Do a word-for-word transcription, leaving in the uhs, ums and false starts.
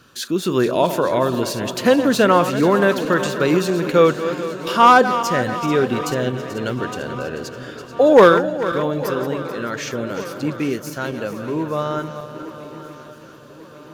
exclusively offer our listeners ten percent off your next purchase by using the code P O D ten, P O D ten, the number ten, that is, or going to the link in our show notes. D B, it's time to move on.